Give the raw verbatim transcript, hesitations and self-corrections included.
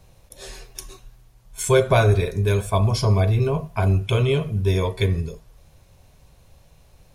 Fue padre del famoso marino Antonio de Oquendo.